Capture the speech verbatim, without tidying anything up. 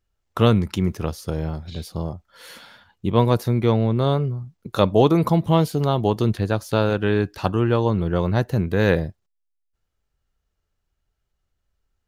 그런 느낌이 들었어요. 그래서 이번 같은 경우는 그러니까 모든 컨퍼런스나 모든 제작사를 다루려고 노력은 할 텐데